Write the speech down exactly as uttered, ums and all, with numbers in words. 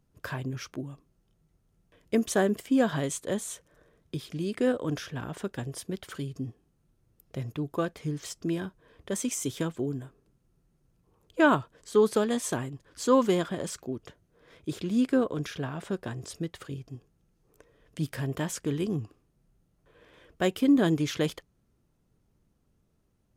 keine Spur. Im Psalm vier heißt es: Ich liege und schlafe ganz mit Frieden, denn du, Gott, hilfst mir, dass ich sicher wohne. Ja, so soll es sein, so wäre es gut. Ich liege und schlafe ganz mit Frieden. Wie kann das gelingen? Bei Kindern, die schlecht